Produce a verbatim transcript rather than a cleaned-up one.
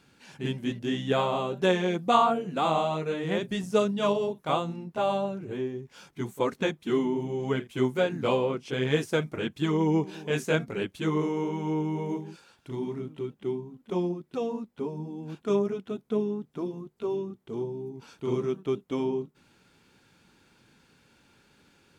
L'invidia de ballare e bisogno cantare, più forte più e più veloce e sempre più e sempre più. Tu tu tu tu tu tu tu tu tu tu tu tu tu tu tu.